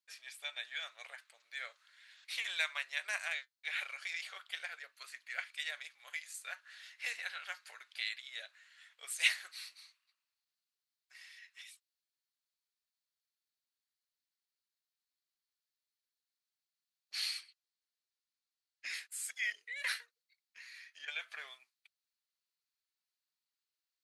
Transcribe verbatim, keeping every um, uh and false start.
si necesitan ayuda, no respondió. Y en la mañana agarró y dijo que las diapositivas que ella mismo hizo eran una porquería. O sea, sí. Y yo le pregunté,